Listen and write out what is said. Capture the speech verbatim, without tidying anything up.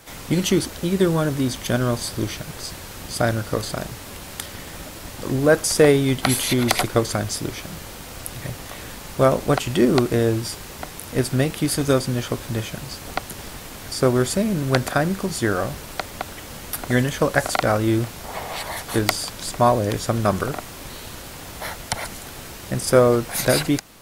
You can choose either one of these general solutions, sine or cosine. Let's say you, you choose the cosine solution. Okay. Well, what you do is, is make use of those initial conditions. So we're saying when time equals zero, your initial x value is small a, some number. And so that would be